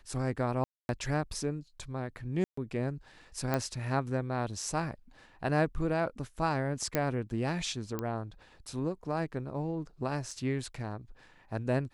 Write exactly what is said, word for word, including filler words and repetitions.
So I got all my traps into my canoe again so as to have them out of sight, and I put out the fire and scattered the ashes around to look like an old last year's camp, and then